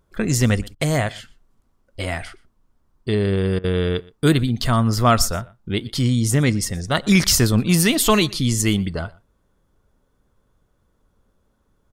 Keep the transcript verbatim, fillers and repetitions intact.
izlemedik. Eğer eğer e, öyle bir imkanınız varsa ve ikiyi izlemediyseniz daha ilk sezonu izleyin, sonra ikiyi izleyin bir daha.